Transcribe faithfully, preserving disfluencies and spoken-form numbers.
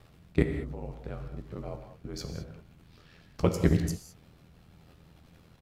gegenüber der Mitbewerberlösungen. Trotz Gewichts